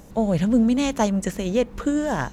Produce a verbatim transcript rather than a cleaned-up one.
โอ้ยถ้ามึงไม่แน่ใจมึงจะเซเยสเพื่อ